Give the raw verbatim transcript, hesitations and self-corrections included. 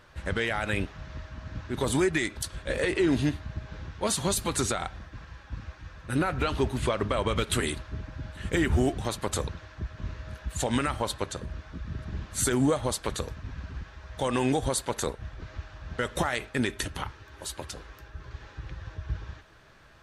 e be ya nen because we dey ehun what's hospitals are na na drank okufu ado ba oba betwe eh ho hospital Fomena Hospital Sewa Hospital Konongo Hospital Bekwai in the Tepa Hospital